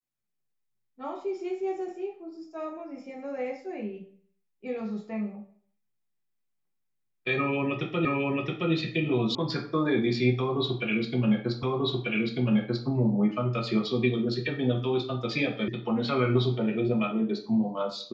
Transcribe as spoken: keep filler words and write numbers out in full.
No, sí, sí, sí es así, justo estábamos diciendo de eso y, y lo sostengo. Pero ¿no te, pare- pero ¿no te parece que los conceptos de D C y todos los superhéroes que manejas, todos los superhéroes que manejas es como muy fantasioso? Digo, yo sé que al final todo es fantasía, pero te pones a ver los superhéroes de Marvel y es como más